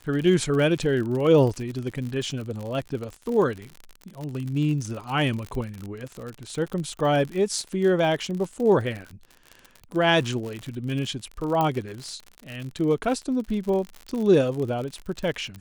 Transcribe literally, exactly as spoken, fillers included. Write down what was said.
To reduce hereditary royalty to the condition of an elective authority, the only means that I am acquainted with are to circumscribe its sphere of action beforehand, gradually to diminish its prerogatives, and to accustom the people to live without its protection.